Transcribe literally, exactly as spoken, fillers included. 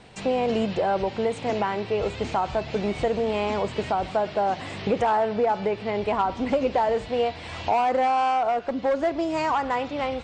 हैं, lead vocalist हैं band के, उसके साथ साथ प्रोड्यूसर भी हैं, उसके साथ साथ गिटार भी आप देख रहे हैं, इनके हाथ में गिटारिस्ट भी हैं और कंपोज़र भी हैं और नाइन्टी नाइन